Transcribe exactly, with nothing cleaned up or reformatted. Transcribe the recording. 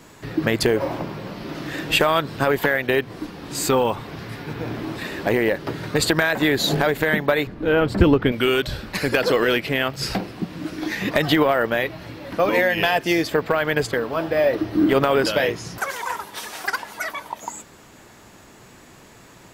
Me too. Sean, how we faring, dude? Sore. I hear you. Mister Matthews, how we faring, buddy? Yeah, I'm still looking good. I think that's what really counts. And you are, mate. Vote oh, Aaron yes. Matthews for Prime Minister. One day, you'll know One this day. face.